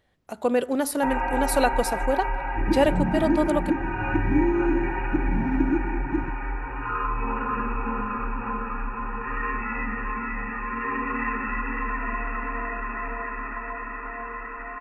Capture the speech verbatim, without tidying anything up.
A comer una solamente, una sola cosa fuera, ya recupero todo lo que...